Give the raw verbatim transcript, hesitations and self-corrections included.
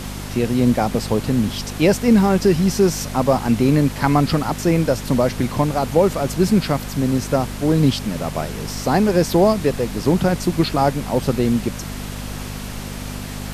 Ferien gab es heute nicht. Erstinhalte hieß es, aber an denen kann man schon absehen, dass zum Beispiel Konrad Wolf als Wissenschaftsminister wohl nicht mehr dabei ist. Sein Ressort wird der Gesundheit zugeschlagen, außerdem gibt es